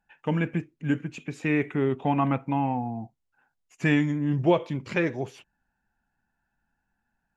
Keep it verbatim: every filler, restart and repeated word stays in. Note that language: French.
Comme les, pe- le petit P C que, qu'on a maintenant, c'était une, une boîte, une très grosse.